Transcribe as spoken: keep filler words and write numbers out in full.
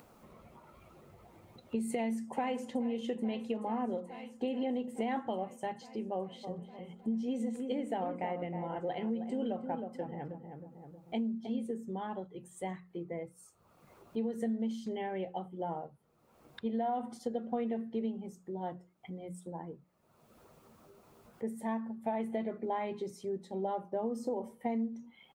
He says, Christ, whom you should make your model, gave you an example of such devotion. And Jesus is our guide and model, and we do look up to him. And Jesus modeled exactly this. He was a missionary of love. He loved to the point of giving his blood and his life. The sacrifice that obliges you to love those who offend